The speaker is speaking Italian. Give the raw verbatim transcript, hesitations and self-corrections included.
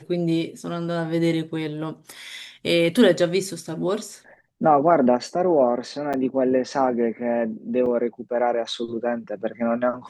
quindi sono andata a vedere quello. E tu l'hai già visto Star Wars? No, guarda, Star Wars è una di quelle saghe che devo recuperare assolutamente perché non ne ho